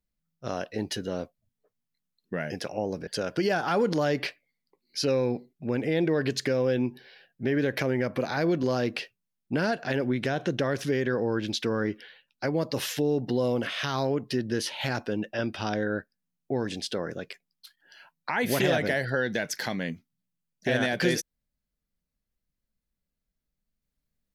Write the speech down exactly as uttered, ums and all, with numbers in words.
uh, into the right into all of it. Uh, but yeah, I would like so when Andor gets going, maybe they're coming up, but I would like not. I know we got the Darth Vader origin story. I want the full blown. How did this happen? Empire origin story. Like, I feel happened? like I heard that's coming, yeah, and that they